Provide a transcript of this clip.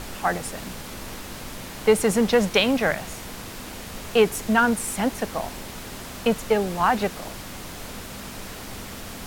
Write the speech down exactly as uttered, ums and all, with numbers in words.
partisan. This isn't just dangerous. It's nonsensical. It's illogical.